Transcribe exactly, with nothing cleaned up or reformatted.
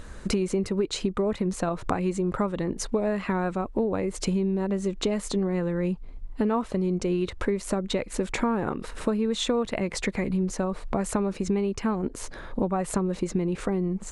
into which he brought himself by his improvidence were, however, always to him matters of jest and raillery, and often, indeed, proved subjects of triumph, for he was sure to extricate himself by some of his many talents, or by some of his many friends.